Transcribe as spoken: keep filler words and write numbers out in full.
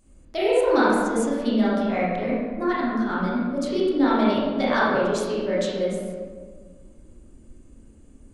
Theresa Moss is a female character, not uncommon, which we denominate the outrageously virtuous.